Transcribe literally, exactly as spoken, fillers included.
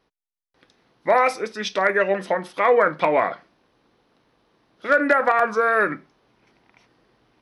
Was ist die Steigerung von Frauenpower? Rinderwahnsinn!